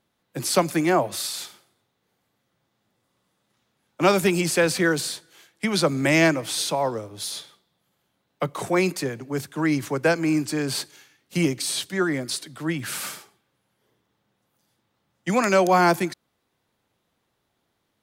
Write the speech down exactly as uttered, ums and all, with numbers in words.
and something else. Another thing he says here is he was a man of sorrows, acquainted with grief. What that means is he experienced grief. You wanna know why I think